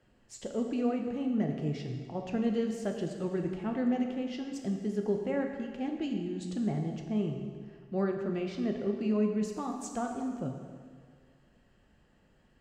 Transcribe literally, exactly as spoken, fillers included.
To opioid pain medication, alternatives such as over-the-counter medications and physical therapy can be used to manage pain. More information at opioid response dot info.